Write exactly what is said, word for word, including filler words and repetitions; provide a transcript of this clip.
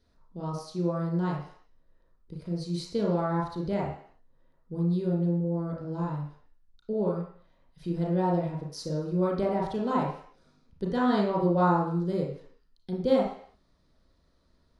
whilst you are in life, because you still are after death, when you are no more alive. Or, if you had rather have it so, you are dead after life, but dying all the while you live. And death